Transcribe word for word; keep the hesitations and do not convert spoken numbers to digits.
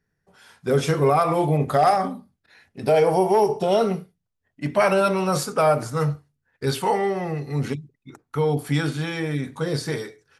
Daí eu chego lá, alugo um carro, e daí eu vou voltando e parando nas cidades, né? Esse foi um, um jeito que eu fiz de conhecer.